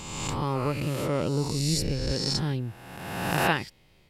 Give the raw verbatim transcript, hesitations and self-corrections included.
are working for a local newspaper at the time. In fact,